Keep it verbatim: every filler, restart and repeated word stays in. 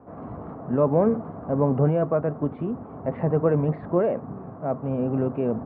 লবণ এবং ধনিয়া পাতার কুচি একসাথে করে মিক্স করে আপনি এগুলোকে